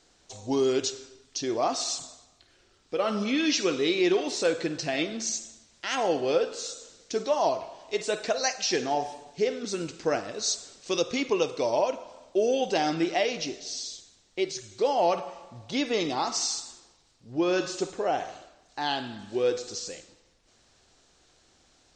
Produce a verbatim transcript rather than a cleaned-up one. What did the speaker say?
word to us, but unusually it also contains our words to God. It's a collection of hymns and prayers for the people of God all down the ages. It's God giving us words to pray and words to sing.